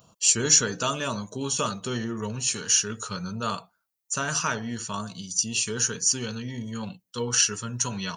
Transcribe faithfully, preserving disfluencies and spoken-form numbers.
血水当量的估算对于溶血时可能的灾害预防以及血水资源的运用都十分重要。